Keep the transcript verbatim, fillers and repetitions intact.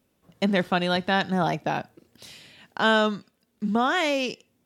And they're funny like that. And I like that. Um, my